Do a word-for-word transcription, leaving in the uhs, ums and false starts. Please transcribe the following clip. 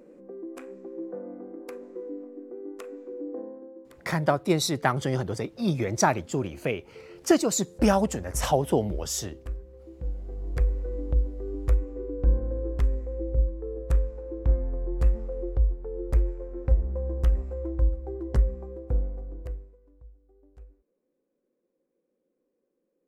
看到电视当中有很多的议员诈领助理费，这就是标准的操作模式。